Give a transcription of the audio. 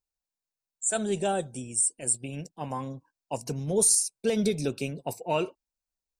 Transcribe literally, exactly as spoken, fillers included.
Some regard these as being among of the most splendid-looking of all